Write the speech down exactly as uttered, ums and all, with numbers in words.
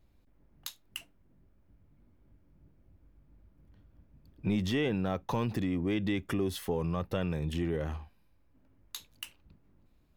Niger na country wey dey close for northern Nigeria.